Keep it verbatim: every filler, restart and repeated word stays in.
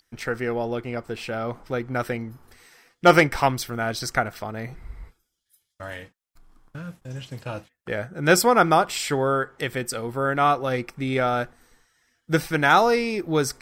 trivia while looking up the show. Like nothing, nothing comes from that. It's just kind of funny. Right. That's an interesting touch. Yeah, and this one I'm not sure if it's over or not. Like the uh, the finale was